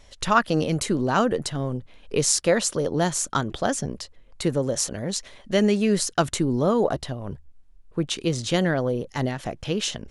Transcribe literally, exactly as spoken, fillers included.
talking in too loud a tone is scarcely less unpleasant to the listeners than the use of too low a tone, which is generally an affectation.